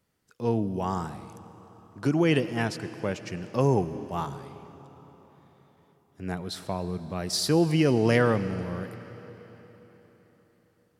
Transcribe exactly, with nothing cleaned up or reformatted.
Oh, why? Good way to ask a question. Oh, why? And that was followed by Sylvia Larimore